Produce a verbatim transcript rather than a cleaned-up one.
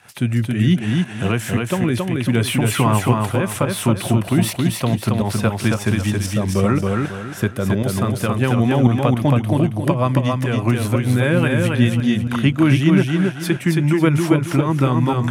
du pays, réfutant les spéculations sur un retrait face aux troupes russes qui tentent d'encercler cette ville symbole. Cette annonce intervient au moment où le patron du groupe paramilitaire russe Wagner, Evgueni Prigojine, s'est une nouvelle fois plaint d'un manque